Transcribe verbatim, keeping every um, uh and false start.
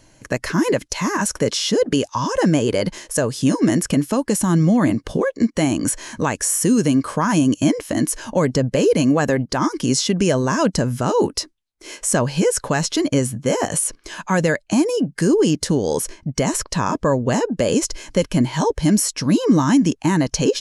The kind of task that should be automated so humans can focus on more important things, like soothing crying infants or debating whether donkeys should be allowed to vote. So his question is this: are there any G U I tools, desktop or web-based, that can help him streamline the annotation